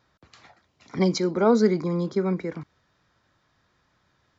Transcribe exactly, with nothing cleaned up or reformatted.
найти в браузере дневники вампира